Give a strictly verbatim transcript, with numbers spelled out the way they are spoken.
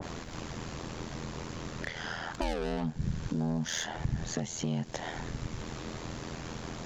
Алло, муж, сосед.